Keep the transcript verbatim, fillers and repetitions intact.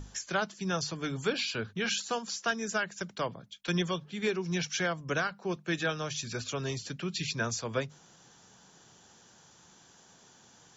strat finansowych wyższych, niż są w stanie zaakceptować. To niewątpliwie również przejaw braku odpowiedzialności ze strony instytucji finansowej